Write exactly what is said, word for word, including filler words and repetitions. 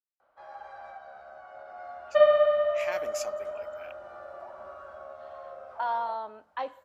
having something like that? Um, I